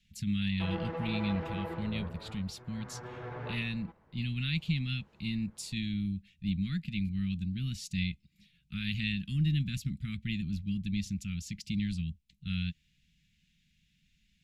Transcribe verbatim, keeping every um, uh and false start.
to my uh, upbringing in California with extreme sports. And, you know, when I came up into the marketing world in real estate, I had owned an investment property that was willed to me since I was sixteen years old. Uh,